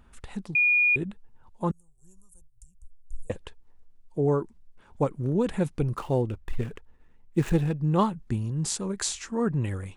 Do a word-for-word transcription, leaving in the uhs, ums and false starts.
had landed on the rim of a deep pit, or what would have been called a pit if it had not been so extraordinary.